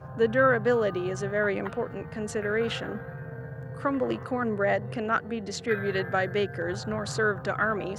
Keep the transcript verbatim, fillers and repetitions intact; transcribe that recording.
The durability is a very important consideration. Crumbly cornbread cannot be distributed by bakers nor served to armies.